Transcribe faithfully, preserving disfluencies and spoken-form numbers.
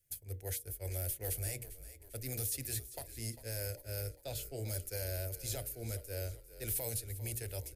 van de borsten van uh, Floor van Heek. Dat iemand dat ziet, dus ik pak die uh, uh, tas vol met, uh, of die zak vol met uh, telefoons en ik mieter dat